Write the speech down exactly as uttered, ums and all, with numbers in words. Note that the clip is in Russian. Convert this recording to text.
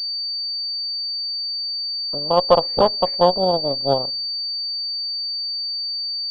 Это все последнее видео.